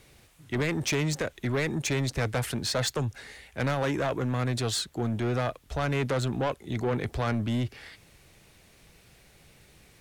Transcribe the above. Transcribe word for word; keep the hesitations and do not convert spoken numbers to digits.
He went and changed it. He went and changed to a different system, and I like that when managers go and do that. Plan A doesn't work, you go on to Plan B.